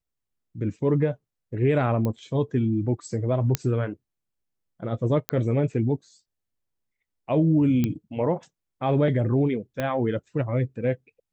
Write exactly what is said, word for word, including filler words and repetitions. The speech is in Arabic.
بالفرجه غير على ماتشات البوكس. انا كنت بلعب بوكس زمان. انا اتذكر زمان في البوكس اول ما رحت قعدوا بقى يجروني وبتاع ويلفوني حوالين التراك.